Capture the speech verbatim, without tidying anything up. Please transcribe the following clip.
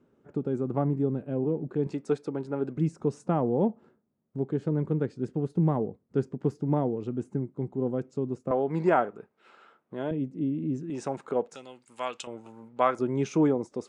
tutaj za dwa miliony euro ukręcić coś, co będzie nawet blisko stało w określonym kontekście. To jest po prostu mało. To jest po prostu mało, żeby z tym konkurować, co dostało miliardy. Nie? I, i, i są w kropce, no, walczą, bardzo niszując to